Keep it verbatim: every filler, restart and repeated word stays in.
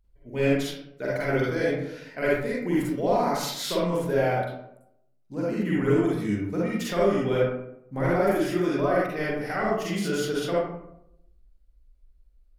went, that kind of thing. And I think we've lost some of that, let me be real with you, let me tell you what my life is really like and how Jesus has helped